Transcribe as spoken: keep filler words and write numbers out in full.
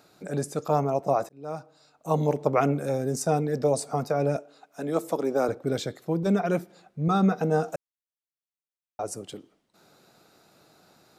الاستقامة على طاعة الله أمر طبعا الإنسان يدعو الله سبحانه وتعالى أن يوفق لذلك بلا شك. فودنا نعرف ما معنى عز وجل.